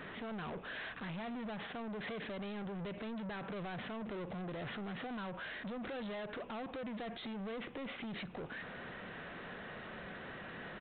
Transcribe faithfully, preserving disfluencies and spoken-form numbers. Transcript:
Nacional. A realização dos referendos depende da aprovação pelo Congresso Nacional de um projeto autorizativo específico.